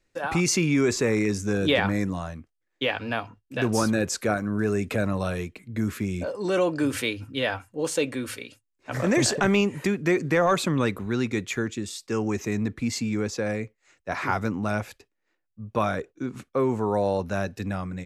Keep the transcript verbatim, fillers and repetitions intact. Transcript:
P C U S A is the, yeah. the main line. Yeah, no. That's, the one that's gotten really kind of like goofy. A little goofy. Yeah, we'll say goofy. And there's, I mean, dude, there, there are some like really good churches still within the P C U S A that haven't left. But overall, that denomination